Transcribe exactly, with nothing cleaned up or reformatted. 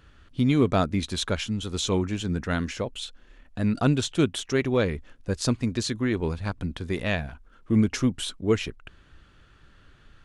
He knew about these discussions of the soldiers in the dram shops, and understood straight away that something disagreeable had happened to the heir, whom the troops worshipped.